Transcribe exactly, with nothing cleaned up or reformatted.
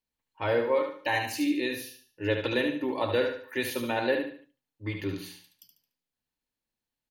However, tansy is repellent to other Chrysomelian beetles.